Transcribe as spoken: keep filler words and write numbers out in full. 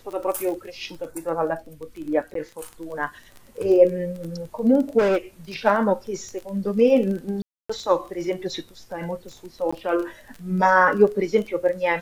stata proprio cresciuta abituata al latte in bottiglia, per fortuna. E, mh, comunque diciamo che secondo me, non so per esempio se tu stai molto sui social, ma io per esempio per niente